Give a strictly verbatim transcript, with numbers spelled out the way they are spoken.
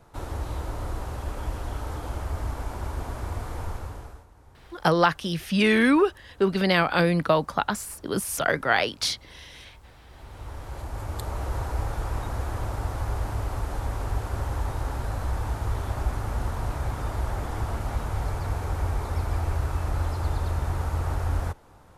A lucky few. We were given our own gold class. It was so great.